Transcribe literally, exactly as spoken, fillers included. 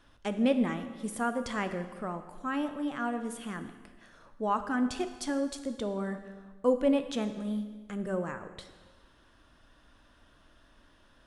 At midnight, he saw the tiger crawl quietly out of his hammock, walk on tiptoe to the door, open it gently, and go out.